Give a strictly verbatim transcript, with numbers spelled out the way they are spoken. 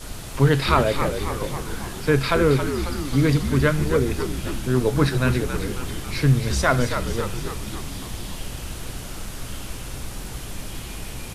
不是他来改的这个东西，所以他就一个就不沾锅的意思，就是我不承担这个责任，是你们下面啥的问题。